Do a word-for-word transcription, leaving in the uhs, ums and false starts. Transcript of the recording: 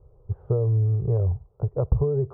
some, you know, a, a political